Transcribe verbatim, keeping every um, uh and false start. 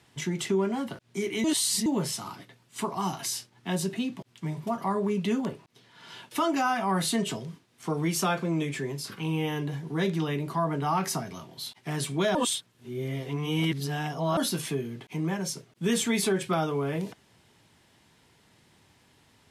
country to another. It is suicide for us as a people. I mean, what are we doing? Fungi are essential for recycling nutrients and regulating carbon dioxide levels, as well as it needs a lot of food and medicine. This research, by the way,